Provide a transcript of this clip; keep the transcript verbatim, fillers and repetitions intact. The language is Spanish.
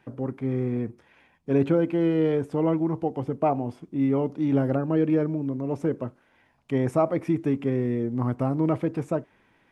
porque el hecho de que solo algunos pocos sepamos y, ot- y la gran mayoría del mundo no lo sepa, que SAP existe y que nos está dando una fecha exacta,